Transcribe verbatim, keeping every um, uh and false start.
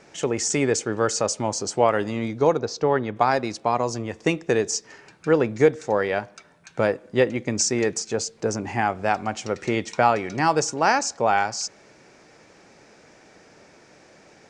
actually see this reverse osmosis water. You know, you go to the store and you buy these bottles and you think that it's really good for you, but yet you can see it just doesn't have that much of a pH value. Now this last glass